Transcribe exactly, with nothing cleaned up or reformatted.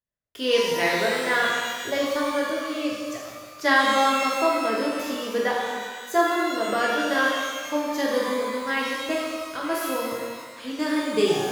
ꯀꯦꯕ ꯗ꯭ꯔꯥꯏꯚꯔꯅ ꯂꯩꯐꯝ ꯑꯗꯨꯒꯤ ꯆꯞ ꯆꯥꯕ ꯃꯐꯝ ꯑꯗꯨ ꯊꯤꯕꯗ ꯆꯃꯝꯅꯕ ꯑꯗꯨꯅ ꯈꯣꯡꯆꯠ ꯑꯗꯨ ꯅꯨꯡꯉꯥꯏꯍꯟꯗꯦ ꯑꯃꯁꯨꯡ ꯍꯩꯅꯍꯟꯗꯦ꯫